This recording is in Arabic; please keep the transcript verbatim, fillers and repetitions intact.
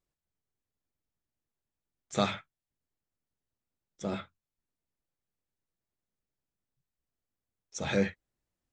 صح. صح. صحيح.